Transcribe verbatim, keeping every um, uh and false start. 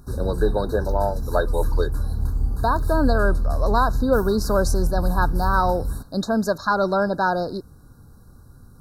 And when Bitcoin came along, the light bulb clicked. Back then, there were a lot fewer resources than we have now in terms of how to learn about it.